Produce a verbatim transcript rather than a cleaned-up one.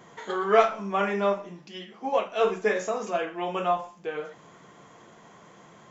Rachmaninoff indeed. Who on earth is that? It sounds like Romanov the